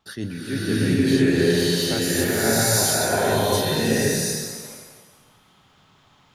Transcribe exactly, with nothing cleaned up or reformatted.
L'entrée du vieux Québec face à la porte verte.